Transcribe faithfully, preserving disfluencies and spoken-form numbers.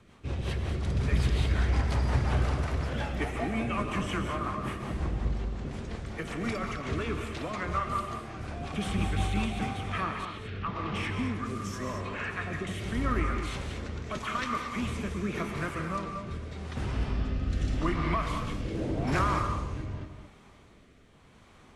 If we are to survive, if we are to live long enough to see the seasons pass, our children grow, and experience a time of peace that we have never known, we must now